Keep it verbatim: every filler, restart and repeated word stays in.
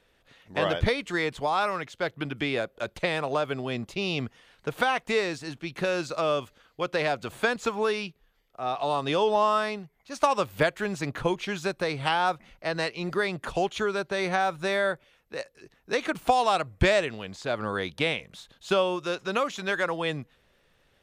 And right. the Patriots, while I don't expect them to be a, a ten, eleven win team, the fact is, is because of what they have defensively, uh, along the O-line, just all the veterans and coaches that they have, and that ingrained culture that they have there, they, they could fall out of bed and win seven or eight games. So the, the notion they're going to win